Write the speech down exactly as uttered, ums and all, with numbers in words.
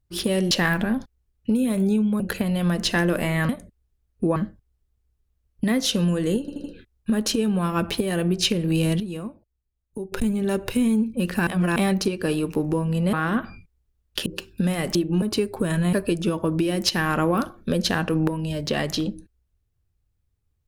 cal cata ni anyim mukene macalo en wang nacimuli ma tye mwaka pyera abicel wiye aryo openyo lapeny i kamera en tye ka yubo bongine kik me ajib ma tye kwene ka kijoko biacara wa me cato bongi ajaji.